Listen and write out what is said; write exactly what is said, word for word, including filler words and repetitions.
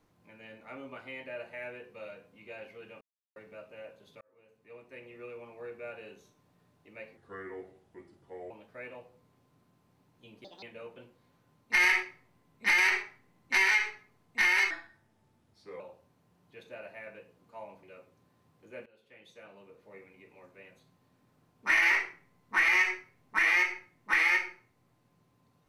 And then I move my hand out of habit, but you guys really don't worry about that to start with. The only thing you really want to worry about is you make a cradle with the call on the cradle. You can keep your hand open. So, just out of habit, calling from up, because that does change sound a little bit for you when you get more advanced.